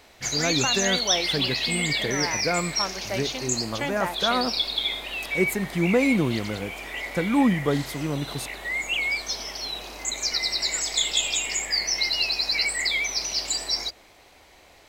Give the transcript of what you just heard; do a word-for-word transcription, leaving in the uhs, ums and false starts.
אולי יותר חיידקים מתאי אדם, ולמרבה ההפתעה, עצם קיומנו, היא אומרת, תלוי ביצורים המיקרוסקופיים.